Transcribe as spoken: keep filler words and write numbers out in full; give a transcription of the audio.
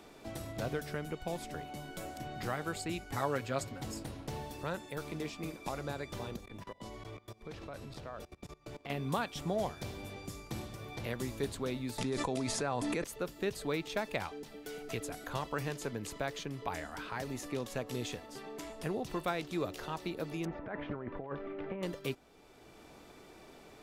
leather-trimmed upholstery, driver seat power adjustments, front air conditioning, automatic climate control, push-button start, and much more. Every Fitzway used vehicle we sell gets the Fitzway checkout. It's a comprehensive inspection by our highly skilled technicians, and we'll provide you a copy of the inspection report and a